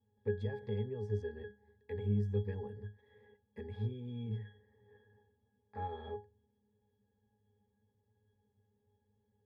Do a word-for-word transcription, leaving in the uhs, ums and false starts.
but Jeff Daniels is in it, and he's the villain, and he, uh,